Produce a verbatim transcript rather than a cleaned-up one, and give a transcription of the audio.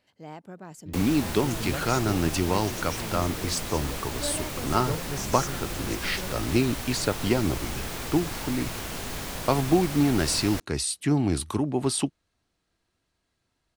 дни Дон Кихана надевал кафтан из тонкого сукна, бархатные штаны и сапьяновые туфли, а в будни носил костюм из грубого сукна.